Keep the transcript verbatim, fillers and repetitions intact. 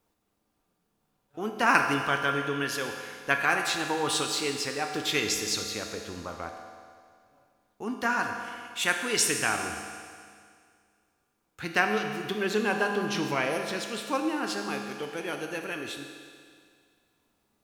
Un dar din partea lui Dumnezeu. Dacă are cineva o soție înțeleaptă, ce este soția pentru un bărbat? Un dar. Și a cui este darul? Păi dar Dumnezeu mi-a dat un ciuvaier și a spus, formează mai pe o perioadă de vreme. Și